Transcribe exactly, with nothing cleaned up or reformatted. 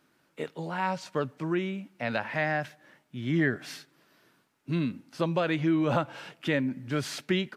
It lasts for three and a half years. Hmm. Somebody who uh, can just speak